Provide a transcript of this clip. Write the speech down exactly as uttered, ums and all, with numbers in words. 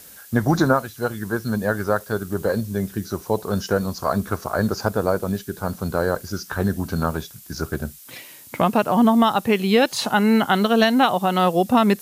Eine gute Nachricht wäre gewesen, wenn er gesagt hätte, wir beenden den Krieg sofort und stellen unsere Angriffe ein. Das hat er leider nicht getan. Von daher ist es keine gute Nachricht, diese Rede. Trump hat auch nochmal appelliert an andere Länder, auch an Europa, mit